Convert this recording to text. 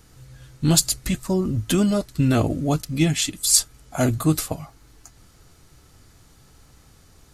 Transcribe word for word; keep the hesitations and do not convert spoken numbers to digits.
Most people do not know what gearshifts are good for.